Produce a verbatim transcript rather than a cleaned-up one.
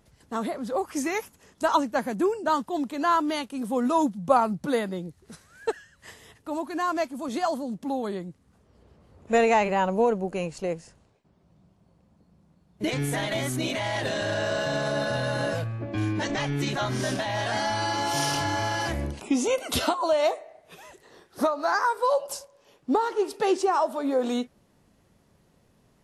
Nou hebben ze ook gezegd dat als ik dat ga doen, dan kom ik in aanmerking voor loopbaanplanning. Ik kom ook in aanmerking voor zelfontplooiing. Ben ik eigenlijk aan een woordenboek ingeslikt? Dit zijn is niet erg, met Betty van den Berg. Je ziet het al, hè? Vanavond maak ik speciaal voor jullie